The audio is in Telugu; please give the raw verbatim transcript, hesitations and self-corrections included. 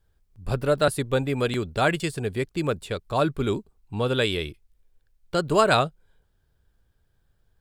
భద్రతా సిబ్బంది మరియు దాడి చేసిన వ్యక్తి మధ్య కాల్పులు మొదలయ్యాయి, తద్వారా